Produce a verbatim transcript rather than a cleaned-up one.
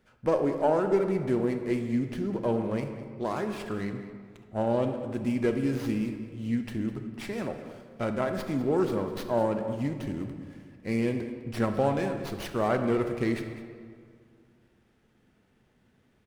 But we are going to be doing a YouTube-only live stream on the D W Z YouTube channel. Uh, Dynasty Warzones on YouTube. And jump on in. Subscribe, notifications.